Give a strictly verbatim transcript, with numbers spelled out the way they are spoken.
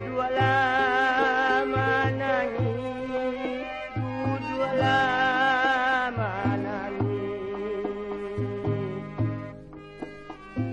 Duala manangi, duala manangi.